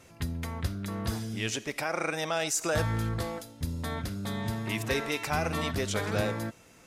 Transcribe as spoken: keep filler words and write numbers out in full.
Jerzy piekarnię ma i sklep i w tej piekarni piecze chleb.